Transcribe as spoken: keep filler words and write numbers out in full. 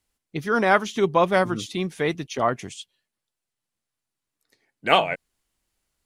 If you're an average to above average mm-hmm. team, fade the Chargers. No, I